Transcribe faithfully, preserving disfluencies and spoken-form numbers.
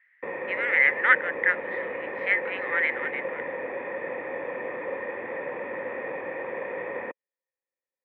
Even when I'm not on drugs also, it's just going on and on and on.